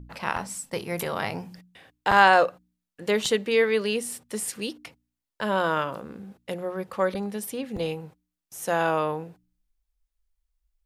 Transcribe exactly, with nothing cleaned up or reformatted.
podcasts that you're doing? Uh, there should be a release this week, um, and we're recording this evening. So